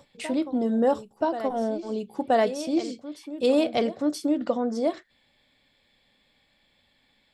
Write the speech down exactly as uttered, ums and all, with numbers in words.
Les pas tulipes quand ne on meurent les coupe pas à la quand on tige les coupe à la et elles tige continuent de et elles grandir continuent de grandir